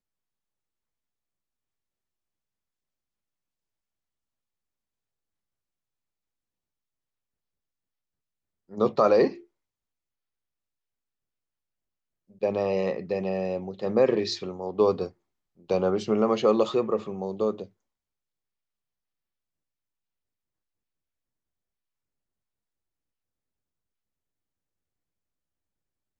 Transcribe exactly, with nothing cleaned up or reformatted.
نط على ايه؟ ده انا ده انا متمرس في الموضوع ده. ده انا بسم الله ما شاء الله خبرة في الموضوع ده.